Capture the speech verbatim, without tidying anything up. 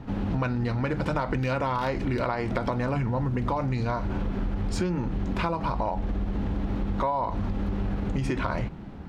มันยังไม่ได้พัฒนาเป็นเนื้อร้ายหรืออะไรแต่ตอนนี้เราเห็นว่ามันเป็นก้อนเนื้อซึ่งถ้าเราผ่าออกก็มีสิทธิ์หาย